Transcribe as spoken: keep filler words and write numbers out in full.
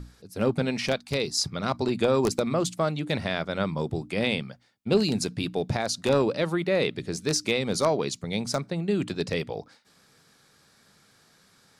It's an open and shut case. Monopoly Go is the most fun you can have in a mobile game. Millions of people pass Go every day because this game is always bringing something new to the table.